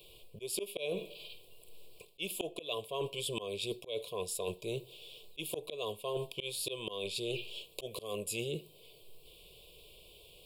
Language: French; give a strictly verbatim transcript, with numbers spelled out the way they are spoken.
De ce fait, il faut que l'enfant puisse manger pour être en santé. Il faut que l'enfant puisse manger pour grandir.